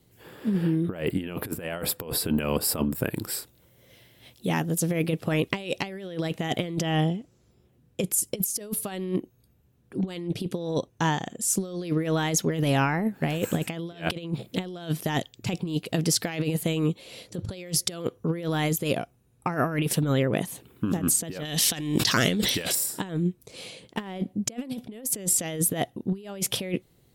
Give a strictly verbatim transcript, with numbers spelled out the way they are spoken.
mm-hmm. right? You know, because they are supposed to know some things. Yeah, that's a very good point. I, I really like that. And uh, it's it's so fun when people uh, slowly realize where they are, right? Like I love yeah. getting, I love that technique of describing a thing the players don't realize they are already familiar with. Mm-hmm. That's such yep. a fun time. Yes. Um, uh, Devin Hypnosis says that we always cared